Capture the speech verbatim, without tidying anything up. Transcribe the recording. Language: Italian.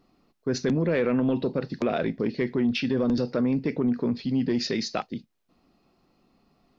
Queste mura erano molto particolari poiché coincidevano esattamente con i confini dei sei stati.